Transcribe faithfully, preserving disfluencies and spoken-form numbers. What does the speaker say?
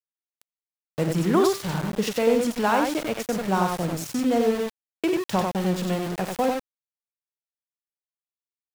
Wenn Sie Lust haben, bestellen Sie gleiche Exemplar von C-Level im Top-Management Erfolg